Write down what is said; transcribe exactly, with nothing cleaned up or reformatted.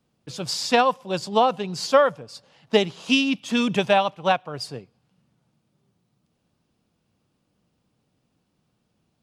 of selfless, loving service that he too developed leprosy.